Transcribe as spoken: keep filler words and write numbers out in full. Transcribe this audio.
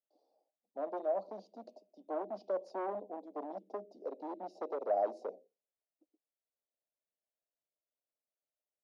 Man benachrichtigt die Bodenstation und übermittelt die Ergebnisse der Reise.